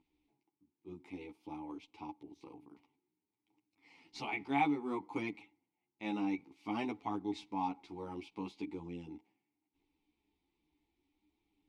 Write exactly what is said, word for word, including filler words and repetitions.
bouquet of flowers topples over. So I grab it real quick and I find a parking spot to where I'm supposed to go in.